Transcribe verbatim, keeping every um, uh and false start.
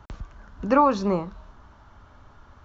дружные